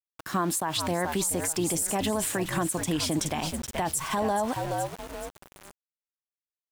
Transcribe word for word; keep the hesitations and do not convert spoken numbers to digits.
com slash therapy sixty to schedule a free consultation today. That's hello